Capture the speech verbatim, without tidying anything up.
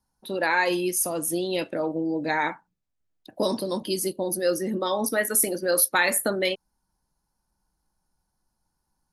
aventurar ir sozinha para algum lugar, quanto não quis ir com os meus irmãos, mas assim, os meus pais também